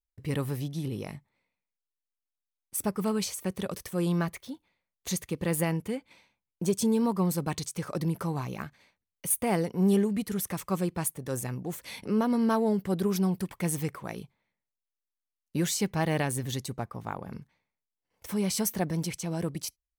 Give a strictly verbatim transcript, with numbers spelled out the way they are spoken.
Dopiero w Wigilię. Spakowałeś swetry od twojej matki? Wszystkie prezenty? Dzieci nie mogą zobaczyć tych od Mikołaja. Stel nie lubi truskawkowej pasty do zębów. Mam małą podróżną tubkę zwykłej. Już się parę razy w życiu pakowałem. Twoja siostra będzie chciała robić